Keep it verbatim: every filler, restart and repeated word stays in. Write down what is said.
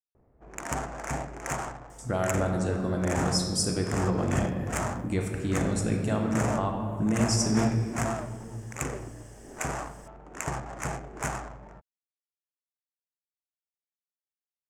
Brand manager को मैंने बस सिविक हम लोगों ने गिफ्ट किया है। उसने क्या मतलब आपने सिविक